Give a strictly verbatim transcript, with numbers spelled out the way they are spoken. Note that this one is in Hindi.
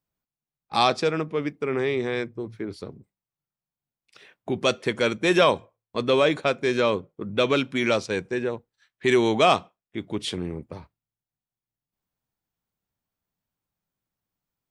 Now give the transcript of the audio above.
आचरण पवित्र नहीं है तो फिर सब कुपथ्य करते जाओ और दवाई खाते जाओ तो डबल पीड़ा सहते जाओ, फिर होगा कि कुछ नहीं होता।